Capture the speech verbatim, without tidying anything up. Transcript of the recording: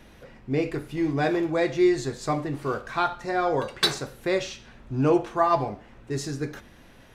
Make a few lemon wedges or something for a cocktail or a piece of fish, no problem. This is the